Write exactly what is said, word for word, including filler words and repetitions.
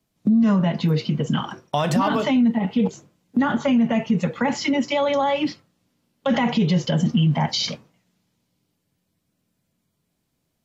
No, that Jewish kid does not. On top not of saying that that kid's not saying that that kid's oppressed in his daily life, but that kid just doesn't need that shit.